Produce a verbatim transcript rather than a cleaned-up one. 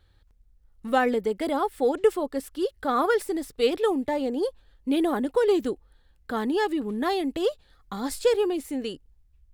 వాళ్ళ దగ్గర ఫోర్డ్ ఫోకస్కి కావలసిన స్పేర్లు ఉంటాయని నేను అనుకోలేదు, కానీ అవి ఉన్నాయంటే ఆశ్చర్యమేసింది.